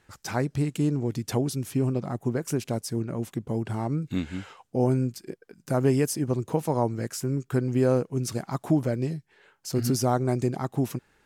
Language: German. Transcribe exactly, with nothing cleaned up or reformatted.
nach Taipei gehen, wo die eintausendvierhundert Akkuwechselstationen aufgebaut haben. Mhm. Und da wir jetzt über den Kofferraum wechseln, können wir unsere Akkuwanne sozusagen mhm. an den Akku von